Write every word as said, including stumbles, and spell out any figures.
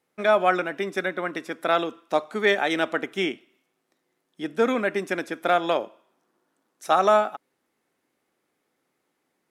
వాళ్ళు నటించినటువంటి చిత్రాలు తక్కువే అయినప్పటికీ ఇద్దరూ నటించిన చిత్రాల్లో చాలా